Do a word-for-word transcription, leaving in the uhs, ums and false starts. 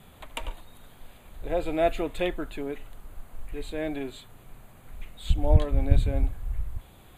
It has a natural taper to it. This end is smaller than this end.